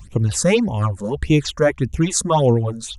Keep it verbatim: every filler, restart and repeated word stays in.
From the same envelope, he extracted three smaller ones.